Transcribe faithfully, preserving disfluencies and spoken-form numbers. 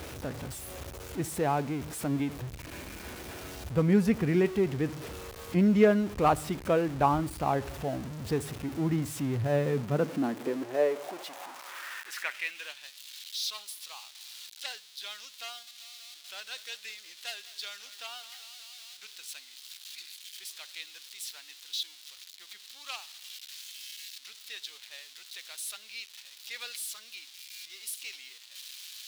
such as इससे आगे संगीत है. The music related with Indian classical dance art form जैसे कि उड़ीसी है, भरतनाट्यम है, कुचिपुड़ी. इसका केंद्र है सहस्त्रार. तज्जणुता तनकदिमि तज्जणुता नृत्य संगीत. इसका केंद्र तीसरा नेत्र से ऊपर, क्योंकि पूरा नृत्य जो है, नृत्य का संगीत है, केवल संगीत, ये इसके लिए है.